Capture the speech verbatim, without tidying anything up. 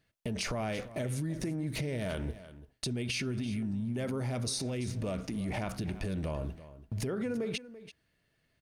and try everything you can to make sure that you never have a slave buck that you have to depend on. They're going to make sure